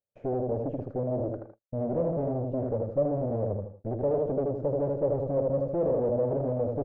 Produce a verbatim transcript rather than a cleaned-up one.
чую классическая музыка. Не громко и не тихо, самое мерно. Для того, чтобы создать тягостную атмосферу и одновременно